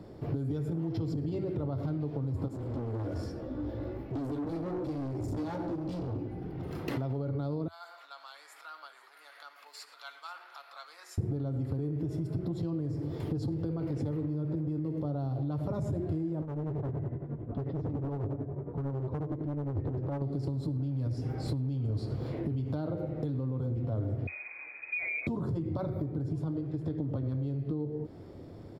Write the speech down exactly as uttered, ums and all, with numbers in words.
Desde hace mucho se viene trabajando con estas actividades. Desde luego que se ha atendido. La gobernadora, la maestra María Eugenia Campos Galván, a través de las diferentes instituciones, es un tema que se ha venido atendiendo para la frase que ella maneja, que aquí se engloba con lo mejor que tiene nuestro Estado, que son sus niñas, sus niños. Evitar el dolor evitable. Surge y parte precisamente este acompañamiento